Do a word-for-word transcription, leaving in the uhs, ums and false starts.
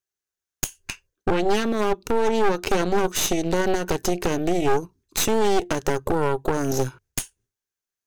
Wanyama wa pori wakiamua kushindana katika mbio, chui atakuwa wa kwanza.